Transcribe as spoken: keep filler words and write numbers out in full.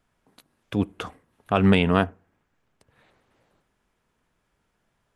Tutto, almeno, eh.